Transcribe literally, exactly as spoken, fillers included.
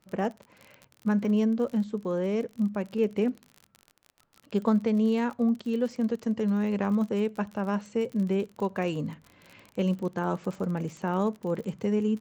Pratt, manteniendo en su poder un paquete que contenía un kilo ciento ochenta y nueve gramos de pasta base de cocaína. El imputado fue formalizado por este delito